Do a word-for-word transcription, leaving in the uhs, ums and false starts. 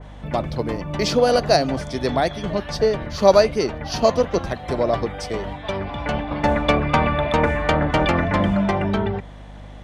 মাধ্যমে এসব এলাকায় মসজিদে মাইকিং হচ্ছে, সবাইকে সতর্ক থাকতে বলা হচ্ছে।